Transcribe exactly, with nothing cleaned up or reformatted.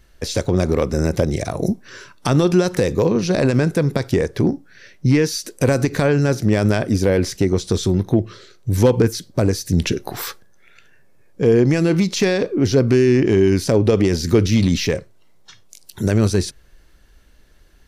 taką nagrodę Netanyahu? Ano dlatego, że elementem pakietu jest radykalna zmiana izraelskiego stosunku wobec Palestyńczyków. Mianowicie, żeby Saudowie zgodzili się nawiązać